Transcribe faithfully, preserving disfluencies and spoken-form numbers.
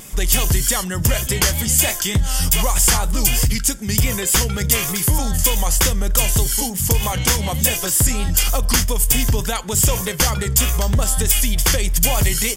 They held it down and repped it every second. Ross Halu, he took me in his home and gave me food for my stomach, also food for my dome. I've never seen a group of people that was so devout. It took my mustard seed faith, watered it